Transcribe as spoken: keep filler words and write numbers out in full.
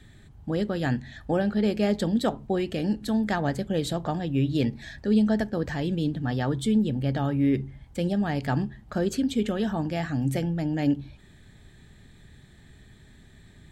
每一個人，無論佢哋嘅種族背景、宗教或者佢哋所講嘅語言，都應該得到體面同埋有尊嚴嘅待遇。正因為咁，佢簽署咗一項嘅行政命令。